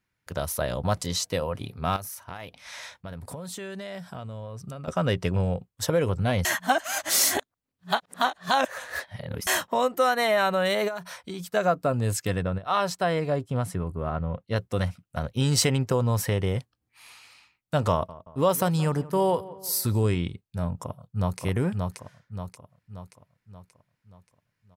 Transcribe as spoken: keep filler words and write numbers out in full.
ください。お待ちしております。はい。まあでも今週ね、あの、なんだかんだ言ってもう喋ることないんです。は、は、は、本当はね、あの、映画行きたかったんですけれどね、あ、明日映画行きますよ、僕は。あの、やっとね、あの、インシェリン島の精霊。なんか、噂によると、すごい、なんか、泣けるなんか、なんか、なんか、なんか、なんか、